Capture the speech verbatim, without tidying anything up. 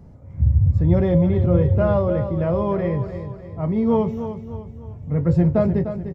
Señores ministros de Estado, legisladores, amigos, representantes